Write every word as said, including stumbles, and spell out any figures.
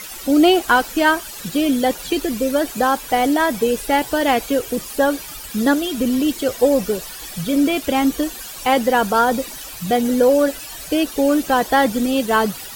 उ'नें आखेआ जे लच्छित दिवस दा पैह्‌ला देसै भरै च उत्सव नमीं दिल्ली च होग, जिंदे परैंत्त हैदराबाद, बैंगलोर ते कोलकाता जनेह् राज्य